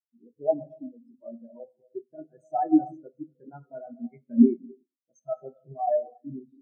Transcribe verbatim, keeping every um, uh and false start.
die Bohrmaschine und so weiter aufgestellt kann, es sei denn, dass es natürlich der Nachteil an dem Weg daneben ist. Das hat schon mal ziemlich